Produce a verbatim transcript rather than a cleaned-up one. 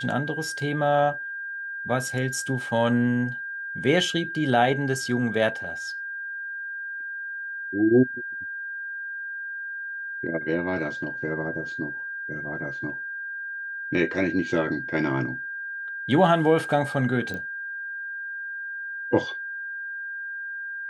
Ein anderes Thema. Was hältst du von Wer schrieb die Leiden des jungen Werthers? Oh, ja, wer war das noch? Wer war das noch? Wer war das noch? Nee, kann ich nicht sagen. Keine Ahnung. Johann Wolfgang von Goethe. Och,